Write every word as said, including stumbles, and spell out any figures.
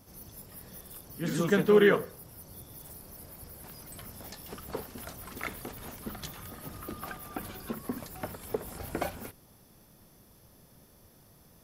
Il Centurio.